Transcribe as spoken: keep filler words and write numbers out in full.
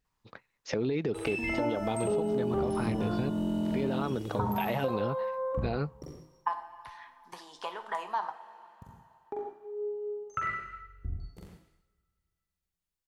xử lý được kịp trong vòng ba mươi phút để mà có file được hết. Cái đó mình còn tệ hơn nữa đó. À, vì cái lúc đấy mà